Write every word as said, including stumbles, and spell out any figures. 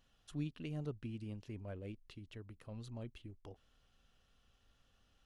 Sweetly and obediently my late teacher becomes my pupil.